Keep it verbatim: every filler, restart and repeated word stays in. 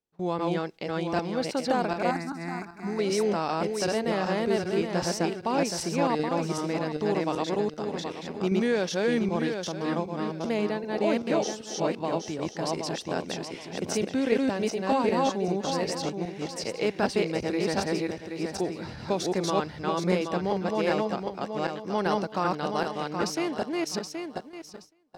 huomioon, että minusta on tärkeää muistaa, että Venäjän energia tässä paitsi horjuisi meidän turvallisuutta, niin myös ymmärtämään meidän oikeusvaltiokäsitystä. Että siinä pyritään kahdensuuntaisesti epäsymmetrisesti koskemaan meitä monelta kannalta. Ja sen takia